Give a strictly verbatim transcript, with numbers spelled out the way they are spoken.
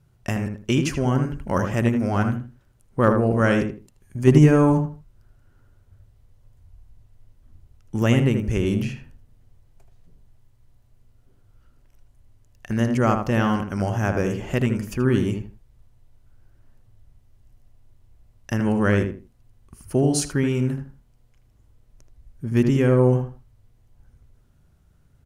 and H one or heading one, where we'll write video landing page, and then drop down and we'll have a heading three, and we'll write full screen video